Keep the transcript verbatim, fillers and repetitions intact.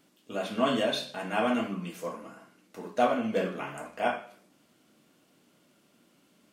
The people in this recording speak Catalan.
Les noies anaven amb l'uniforme, portaven un vel blanc al cap.